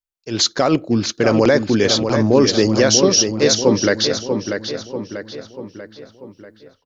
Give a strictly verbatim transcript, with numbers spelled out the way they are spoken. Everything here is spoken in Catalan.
Els càlculs per a molècules amb molts d'enllaços és complexa.